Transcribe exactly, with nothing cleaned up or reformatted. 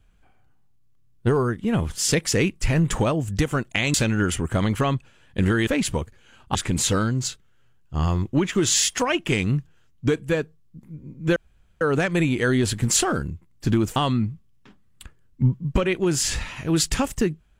There were, you know, six, eight, ten, twelve different angles senators were coming from, and various Facebook uh, concerns, um, which was striking that that there are that many areas of concern to do with. Um, but it was it was tough to